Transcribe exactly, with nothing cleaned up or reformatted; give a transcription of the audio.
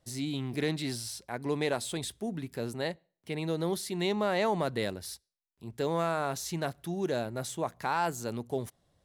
e em grandes aglomerações públicas, né? Querendo ou não, o cinema é uma delas. Então, a assinatura na sua casa, no conforto